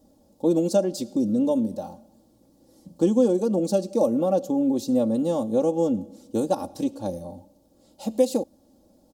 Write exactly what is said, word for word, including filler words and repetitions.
거기 농사를 짓고 있는 겁니다. 그리고 여기가 농사 짓기 얼마나 좋은 곳이냐면요. 여러분, 여기가 아프리카예요. 햇볕이